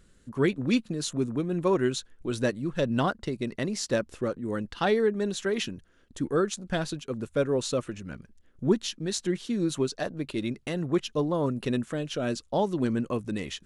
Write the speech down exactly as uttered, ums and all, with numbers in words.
Great weakness with women voters was that you had not taken any step throughout your entire administration to urge the passage of the federal suffrage amendment, which Mister Hughes was advocating and which alone can enfranchise all the women of the nation.